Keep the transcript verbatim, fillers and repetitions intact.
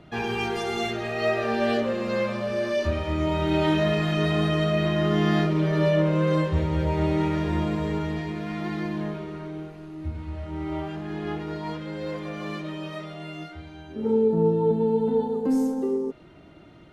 Luz.